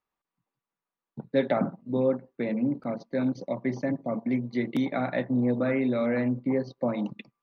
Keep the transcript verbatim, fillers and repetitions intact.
The tugboat, pen, customs office and public jetty are at nearby Laurentius Point.